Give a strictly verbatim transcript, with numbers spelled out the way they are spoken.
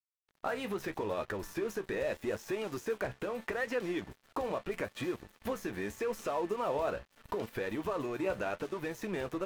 Aí você coloca o seu C P F e a senha do seu cartão Cred Amigo. Com o aplicativo, você vê seu saldo na hora, confere o valor e a data do vencimento da